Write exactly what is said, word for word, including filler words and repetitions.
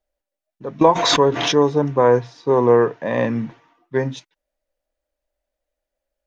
The blocks were chosen by Soler and Winch.